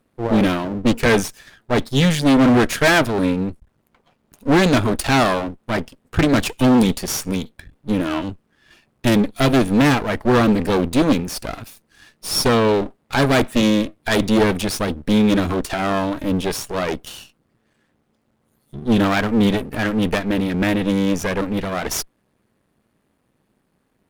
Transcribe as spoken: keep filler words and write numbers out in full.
Right. You know, because, like, usually when we're traveling, we're in the hotel, like, pretty much only to sleep, you know? And other than that, like, we're on the go doing stuff. So I like the idea of just, like, being in a hotel and just, like, you know, I don't need it. I don't need that many amenities. I don't need a lot of